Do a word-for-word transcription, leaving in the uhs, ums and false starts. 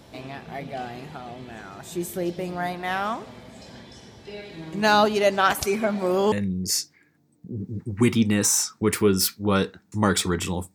are going home now. She's sleeping right now? No, you did not see her move. And wittiness, which was what Mark's original